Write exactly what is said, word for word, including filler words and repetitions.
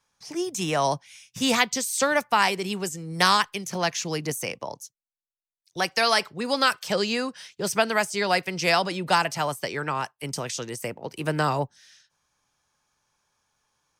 plea deal, he had to certify that he was not intellectually disabled. Like, they're like, we will not kill you. You'll spend the rest of your life in jail, but you got to tell us that you're not intellectually disabled, even though